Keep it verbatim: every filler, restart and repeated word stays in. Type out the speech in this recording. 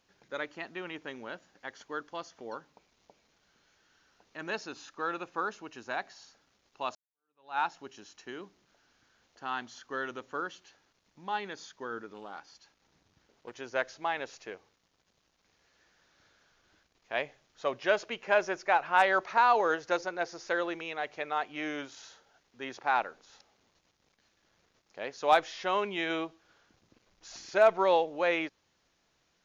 that I can't do anything with, x squared plus four. And this is square root of the first, which is x, plus square root of the last, which is two, times square root of the first minus square root of the last, which is x minus two. Okay, so just because it's got higher powers doesn't necessarily mean I cannot use these patterns. Okay, so I've shown you several ways